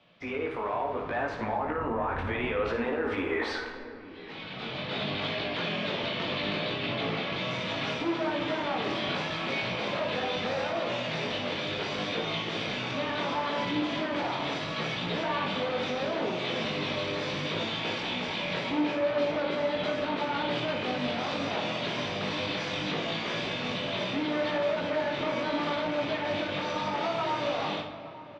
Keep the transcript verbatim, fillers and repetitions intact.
For all the best modern rock videos and interviews.